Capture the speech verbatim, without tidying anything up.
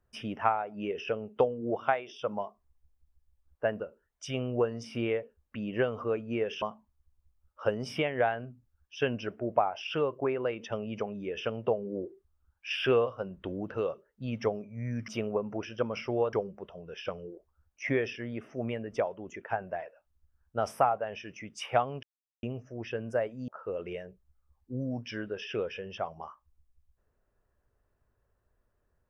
其他野生动物还什么？但的经文蝎比任何野生，很显然，甚至不把蛇归类成一种野生动物。蛇很独特，一种与经文不是这么说种不同的生物，确实以负面的角度去看待的。那撒旦是去强行附身在一可怜无知的蛇身上吗？